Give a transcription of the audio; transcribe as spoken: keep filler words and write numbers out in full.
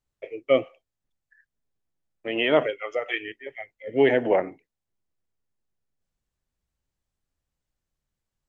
Đúng không? Mình nghĩ là phải lập gia đình thì biết là cái vui hay buồn.